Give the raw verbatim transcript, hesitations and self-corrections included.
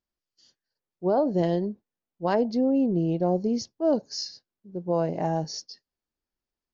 "Well, then, why do we need all these books?" the boy asked.